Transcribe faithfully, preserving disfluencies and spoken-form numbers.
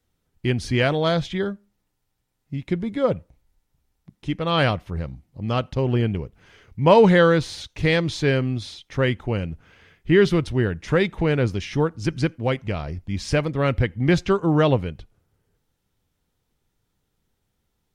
In Seattle last year, he could be good. Keep an eye out for him. I'm not totally into it. Mo Harris, Cam Sims, Trey Quinn. Here's what's weird. Trey Quinn as the short, zip-zip white guy, the seventh-round pick, Mister Irrelevant.